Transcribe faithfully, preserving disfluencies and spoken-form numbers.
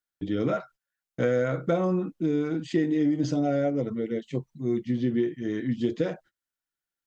diyorlar. Ee, ben onun e, şeyini evini sana ayarlarım öyle çok e, cüzi bir e, ücrete.